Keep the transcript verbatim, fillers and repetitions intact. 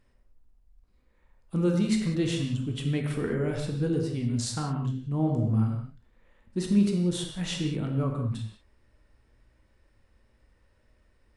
Under these conditions, which make for irascibility in a sound, normal manner, this meeting was specially unwelcomed.